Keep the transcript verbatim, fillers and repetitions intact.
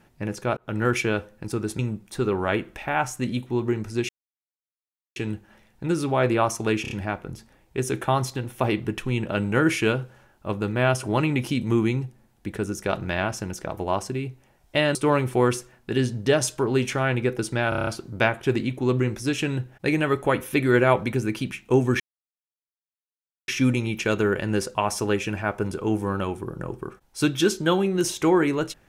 and it's got inertia, and so this moving to the right past the equilibrium position, and this is why the oscillation happens. It's a constant fight between inertia of the mass wanting to keep moving because it's got mass and it's got velocity, and storing force that is desperately trying to get this mass back to the equilibrium position. They can never quite figure it out because they keep overshooting each other, and this oscillation happens over and over and over. So just knowing this story lets